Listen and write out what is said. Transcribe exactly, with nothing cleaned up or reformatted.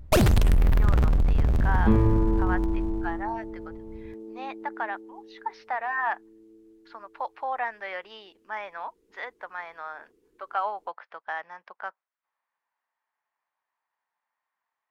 用のっていうか変わっていくからってことね。だからもしかしたらその ポ, ポーランドより前のずっと前のとか王国とかなんとか